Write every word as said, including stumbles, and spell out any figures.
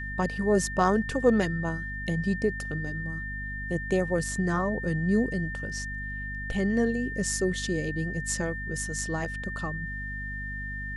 But he was bound to remember, and he did remember, that there was now a new interest, tenderly associating itself with his life to come.